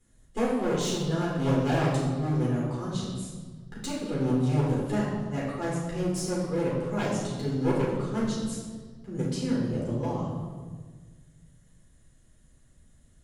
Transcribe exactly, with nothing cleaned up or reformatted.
Therefore, it should not be allowed to rule in our conscience, particularly in view of the fact that Christ paid so great a price to deliver the conscience from the tyranny of the law.